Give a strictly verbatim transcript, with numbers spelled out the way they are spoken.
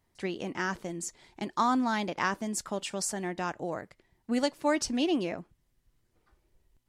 Street in Athens and online at athens cultural center dot org. We look forward to meeting you.